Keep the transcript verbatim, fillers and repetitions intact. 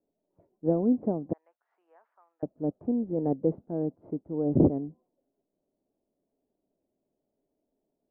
The winter of the next year found the Platines in a desperate situation.